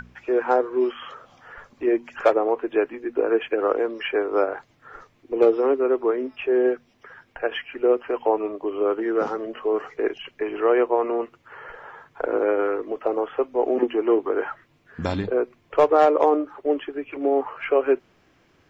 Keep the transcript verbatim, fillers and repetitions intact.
که هر روز یک خدمات جدیدی درش ارائه میشه و ملازمه داره با این که تشکیلات قانونگذاری و همینطور اجرای قانون متناسب با اون جلو بره. بله. تا به الان اون چیزی که ما شاهد